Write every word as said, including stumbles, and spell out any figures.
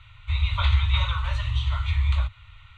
Maybe if I drew the other resident structure, you'd have